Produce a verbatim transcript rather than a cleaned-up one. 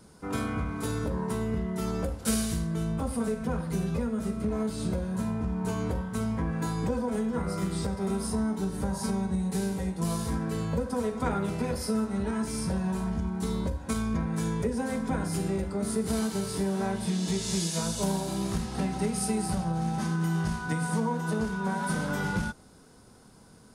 Enfants des parcs, gamins des plages, devant les minces, les châteaux de sable façonnés de mes doigts. Le temps n'épargne personne, hélas. Les années passent, l'écho s'évade sur la dune du pilat. Oh, près des saisons, des photos de matin.